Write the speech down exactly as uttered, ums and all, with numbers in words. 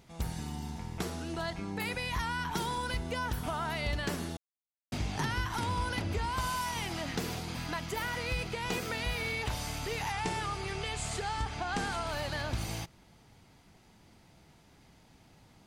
But baby, I own a gun. I own a gun. My daddy gave me the ammunition.